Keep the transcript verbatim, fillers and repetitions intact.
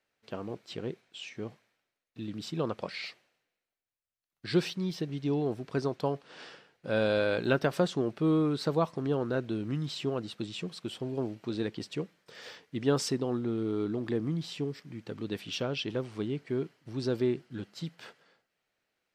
carrément tirer sur les missiles en approche. Je finis cette vidéo en vous présentant euh, l'interface où on peut savoir combien on a de munitions à disposition, parce que souvent vous vous posez la question. Eh bien, c'est dans le, l'onglet munitions du tableau d'affichage, et là vous voyez que vous avez le type